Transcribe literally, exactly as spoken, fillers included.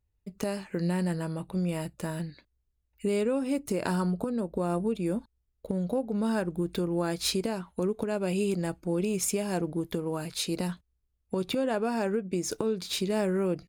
mita runaana na makumi ataano. Reero hete aha mukono gwa buryo konka ogume aha ruguuto rwa kira orikuraba haihi na poliisi aha ruguuto rwa kira. Otyo oraba aha Rubies Old Kira Road